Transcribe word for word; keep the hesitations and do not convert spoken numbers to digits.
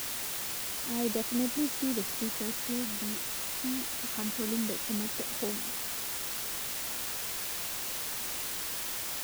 I definitely see the speaker to be key to controlling the connected home.